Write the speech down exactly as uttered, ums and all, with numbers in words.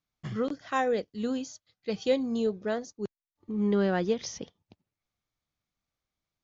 Ruth Harriet Lewis creció en New Brunswick, Nueva Jersey.